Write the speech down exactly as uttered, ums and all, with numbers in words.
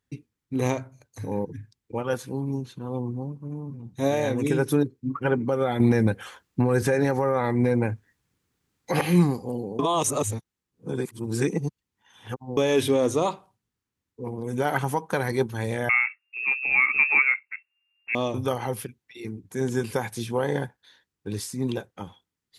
لا. و- ولا تونس ولا المغرب. ها يعني كده مين؟ تونس المغرب بره عننا، موريتانيا بره عننا. ناقص أصلا. الجزائر. شوية شوية صح؟ لا هفكر هجيبها يا. اه. تبدأ بحرف الميم، تنزل تحت شوية. فلسطين لا.